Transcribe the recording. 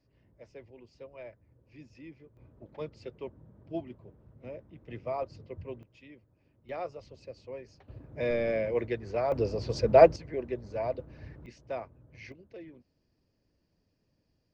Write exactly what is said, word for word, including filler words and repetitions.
essa evolução é visível, o quanto o setor público, né, e privado, o setor produtivo e as associações é, organizadas, a sociedade civil organizada está junta e unida